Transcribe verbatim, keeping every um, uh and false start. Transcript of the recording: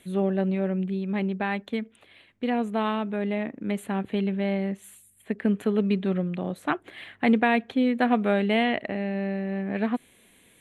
zorlanıyorum diyeyim. Hani belki biraz daha böyle mesafeli ve sıkıntılı bir durumda olsam, hani belki daha böyle e, rahat